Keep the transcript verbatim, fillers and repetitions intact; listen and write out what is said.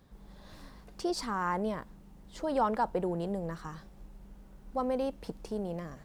ที่ช้าเนี่ยช่วยย้อนกลับไปดูนิดนึงนะคะว่าไม่ได้ผิดที่นี้น่ะ